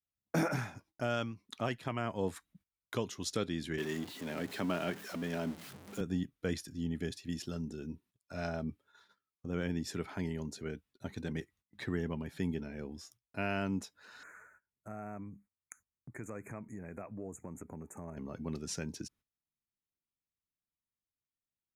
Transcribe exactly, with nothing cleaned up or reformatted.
um, I come out of cultural studies, really. You know, I come out. I mean, I'm at the based at the University of East London. Um, although only sort of hanging on to an academic career by my fingernails, and um, because I come, you know, that was once upon a time like one of the centres